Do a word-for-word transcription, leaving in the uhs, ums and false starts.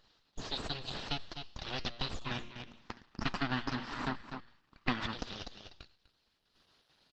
soixante-dix-sept rue de Passemal, quatre-vingt-quinze, cinq cents, Argentière.